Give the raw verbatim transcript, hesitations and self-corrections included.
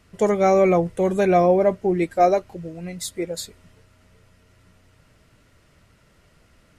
otorgado al autor de la obra publicada como una inspiración.